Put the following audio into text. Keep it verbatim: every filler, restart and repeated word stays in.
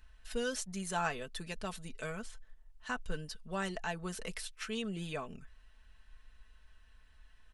first desire to get off the earth happened while I was extremely young.